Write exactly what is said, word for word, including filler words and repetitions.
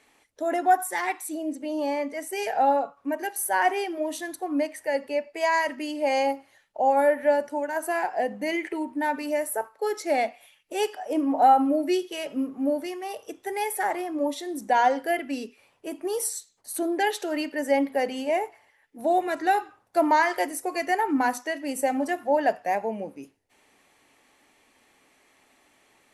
थोड़े बहुत sad scenes भी हैं, जैसे अ, मतलब सारे इमोशंस को मिक्स करके प्यार भी है और थोड़ा सा अ, दिल टूटना भी है, सब कुछ है। एक मूवी के मूवी में इतने सारे इमोशंस डालकर भी इतनी स- सुंदर स्टोरी प्रेजेंट करी है। वो मतलब कमाल का, जिसको कहते हैं ना मास्टरपीस है, मुझे वो लगता है वो मूवी।